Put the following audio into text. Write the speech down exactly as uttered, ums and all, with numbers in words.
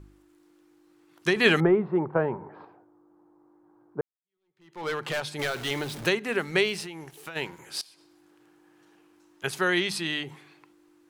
They did amazing things. They were people, they were casting out demons. They did amazing things. It's very easy